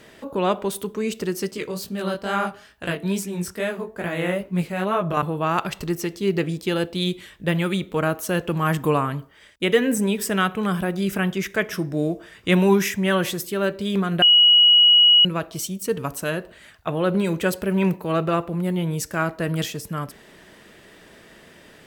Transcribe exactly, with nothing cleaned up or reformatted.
Kola postupují čtyřicetiosmiletá radní Zlínského kraje Michaela Blahová a čtyřicetidevítiletý daňový poradce Tomáš Goláň. Jeden z nich v Senátu nahradí Františka Čubu, jemuž měl šestiletý mandát dva tisíce dvacet a volební účast v prvním kole byla poměrně nízká, téměř šestnáct.